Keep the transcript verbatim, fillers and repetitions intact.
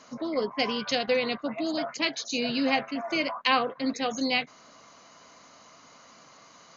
bullets at each other, and if a bullet touched you, you had to sit out until the next